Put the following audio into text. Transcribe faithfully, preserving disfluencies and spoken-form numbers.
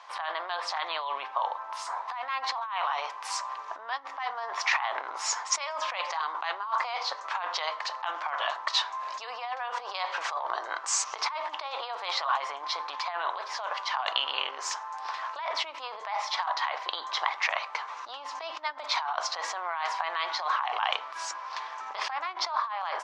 found in most annual reports. Financial highlights, month-by-month trends, sales breakdown by market, project and product. Your year-over-year performance. The type of data you're visualizing should determine which sort of chart you use. Let's review the best chart type for each metric. Use big number charts to summarize financial highlights. The financial highlights